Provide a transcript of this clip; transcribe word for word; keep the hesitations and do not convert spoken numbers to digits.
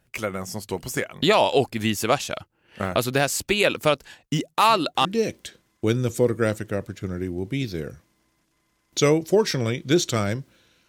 den som står på scen. Ja, och vice versa. Uh. Alltså det här spel, för att i all... predict when the photographic opportunity will be there. So, fortunately, this time,